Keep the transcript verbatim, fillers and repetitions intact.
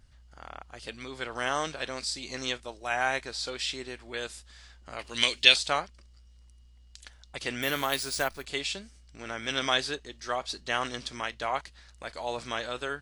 Uh, I can move it around. I don't see any of the lag associated with uh, remote desktop. I can minimize this application. When I minimize it, it drops it down into my dock like all of my other